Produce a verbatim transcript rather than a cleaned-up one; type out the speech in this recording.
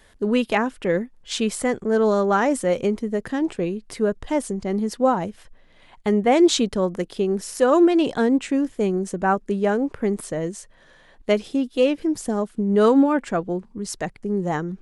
The week after, she sent little Eliza into the country to a peasant and his wife, and then she told the king so many untrue things about the young princes that he gave himself no more trouble respecting them.